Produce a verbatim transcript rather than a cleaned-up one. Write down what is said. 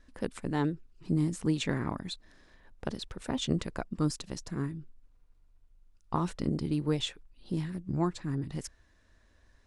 could for them in his leisure hours, but his profession took up most of his time. Often did he wish he had more time at his